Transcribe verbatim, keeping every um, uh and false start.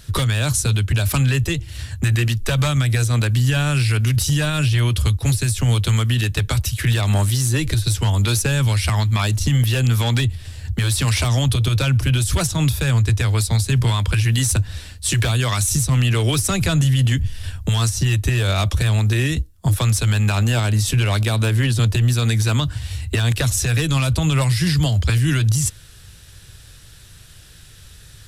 Commerce, depuis la fin de l'été, des débits de tabac, magasins d'habillage, d'outillage et autres concessions automobiles étaient particulièrement visés, que ce soit en Deux-Sèvres, Charente-Maritime, Vienne, Vendée, mais aussi en Charente. Au total, plus de soixante faits ont été recensés pour un préjudice supérieur à six cent mille euros. Cinq individus ont ainsi été appréhendés. En fin de semaine dernière, à l'issue de leur garde à vue, ils ont été mis en examen et incarcérés dans l'attente de leur jugement prévu le dix.